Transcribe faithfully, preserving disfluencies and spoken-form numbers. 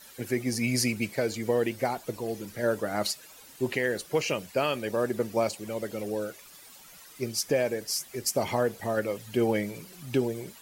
Config is easy because you've already got the golden paragraphs. Who cares? Push them. Done. They've already been blessed. We know they're going to work. Instead, it's it's the hard part of doing doing